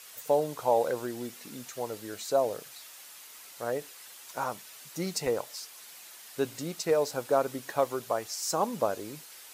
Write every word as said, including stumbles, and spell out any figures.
phone call every week to each one of your sellers, right? Um, details. The details have got to be covered by somebody